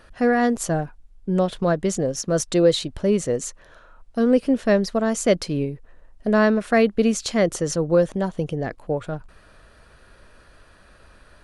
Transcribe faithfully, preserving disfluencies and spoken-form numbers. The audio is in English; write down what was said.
Her answer, "Not my business, must do as she pleases," only confirms what I said to you, and I am afraid Biddy's chances are worth nothing in that quarter.